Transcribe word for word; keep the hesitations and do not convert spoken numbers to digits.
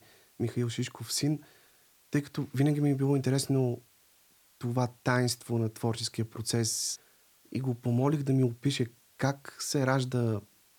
Михаил Шишков син, тъй като винаги ми е било интересно това таинство на творческия процес и го помолих да ми опише как се ражда